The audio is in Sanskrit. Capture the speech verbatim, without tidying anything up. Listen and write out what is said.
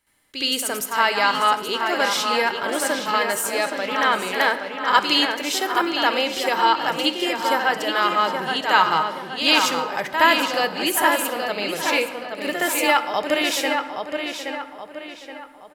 पी संस्थायाः एकवर्षीय अनुसन्धानस्य परिणामेन अपि त्रिशतं तमेभ्यः अधिकेभ्यः जनाः गृहीताः, येषु अष्टाधिकद्विसहस्रतमे वर्षे कृतस्य ऑपरेशन् ऑपरेशन् ऑपरेशन्